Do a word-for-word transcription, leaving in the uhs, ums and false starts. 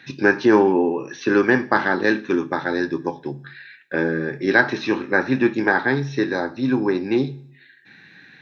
Tu te maintiens au... C'est le même parallèle que le parallèle de Porto. Euh, et là, tu es sur la ville de Guimarães, c'est la ville où est né